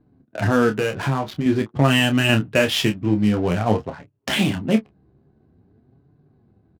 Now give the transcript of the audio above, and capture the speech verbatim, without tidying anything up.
I heard that house music playing, man. That shit blew me away. I was like, damn, they